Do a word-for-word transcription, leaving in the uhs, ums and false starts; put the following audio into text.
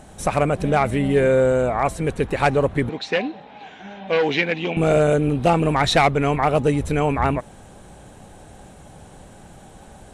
صحرمات اللاعب في عاصمة الاتحاد الأوروبي بروكسل، وجينا اليوم نتضامنوا مع شعبنا ومع قضيتنا ومع